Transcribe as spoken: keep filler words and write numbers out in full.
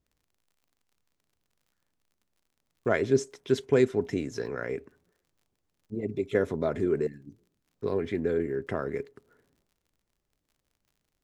Right, it's just just playful teasing, right? You have to be careful about who it is, as long as you know your target.